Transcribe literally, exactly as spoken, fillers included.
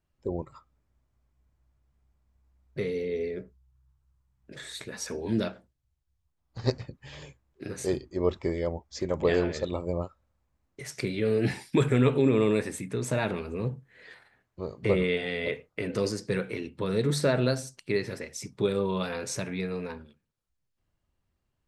de una. Eh, pues, la segunda, no sé. Eh, y porque, digamos, si no puedes Ya, a usar ver, las demás. es que yo, bueno, no, uno no necesita usar armas, ¿no? Bu- Bueno, Eh, entonces, pero el poder usarlas, quiere decir, o sea, si puedo avanzar bien una,